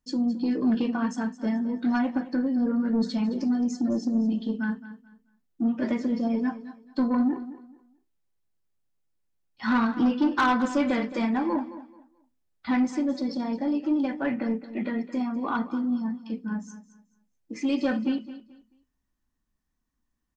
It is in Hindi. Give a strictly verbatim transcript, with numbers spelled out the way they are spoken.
सूंघ के उनके पास आते हैं, वो तुम्हारे पत्तों के घरों में घुस जाएंगे तुम्हारी स्मेल सूंघने के बाद, उन्हें पता चल जाएगा। तो वो ना, हाँ लेकिन आग से डरते हैं ना वो, ठंड से बचा जाएगा, लेकिन लेपर्ड डर डरते हैं, वो आते ही नहीं आग के पास। इसलिए जब भी